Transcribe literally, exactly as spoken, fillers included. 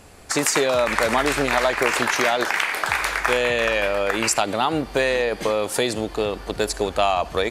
Găsiți pe Marius Mihalache Oficial pe Instagram, pe Facebook puteți căuta proiect.